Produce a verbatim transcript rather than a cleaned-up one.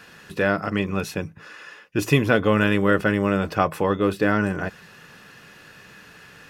I mean, listen, this team's not going anywhere if anyone in the top four goes down, and I